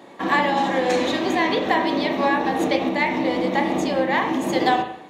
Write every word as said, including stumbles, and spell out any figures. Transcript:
Alors, je vous invite à venir voir un spectacle de Tahiti Ora qui se nomme